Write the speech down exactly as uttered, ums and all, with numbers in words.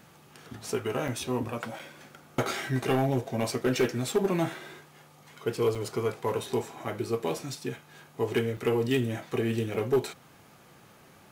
собираем все обратно. Так, микроволновка у нас окончательно собрана. Хотелось бы сказать пару слов о безопасности во время проведения, проведения работ.